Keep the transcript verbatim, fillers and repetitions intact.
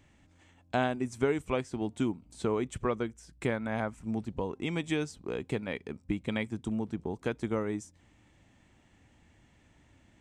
And it's very flexible too. So each product can have multiple images, uh, can be connected to multiple categories.